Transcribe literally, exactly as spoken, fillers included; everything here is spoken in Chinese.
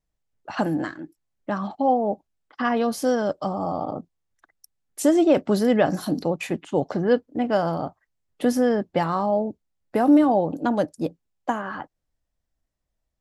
很难，然后它又是呃，其实也不是人很多去做，可是那个就是比较比较没有那么大